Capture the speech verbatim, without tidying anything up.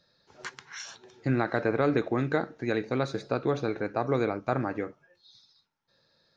En la catedral de Cuenca realizó las estatuas del retablo del altar mayor.